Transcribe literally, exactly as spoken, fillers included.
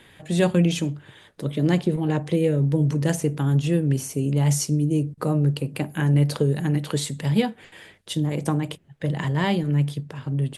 plusieurs religions. Donc, il y en a qui vont l'appeler, euh, bon, Bouddha, c'est pas un dieu, mais c'est, il est assimilé comme quelqu'un, un être, un être supérieur. Tu n'as, t'en as qui l'appellent Allah, il y en a qui parlent de Dieu